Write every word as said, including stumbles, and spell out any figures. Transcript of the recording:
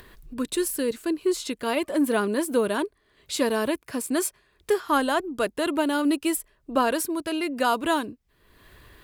بہٕ چھس صارفن ہنٛز شکایت انزراونس دوران شرارت کھسنس تہٕ حالات بدتر بناونہٕ کس بارس متعلق گابران۔